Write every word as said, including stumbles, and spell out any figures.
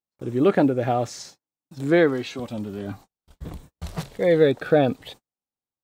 But if you look under the house, it's very, very short under there. Very, very cramped.